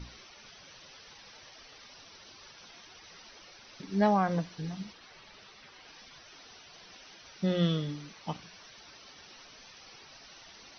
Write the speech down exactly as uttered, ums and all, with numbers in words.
Ne var mesela? Hmm.